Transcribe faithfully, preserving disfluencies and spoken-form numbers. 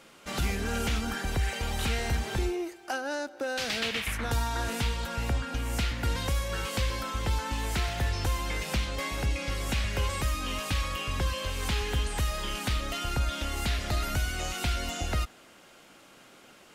You can be a butterfly.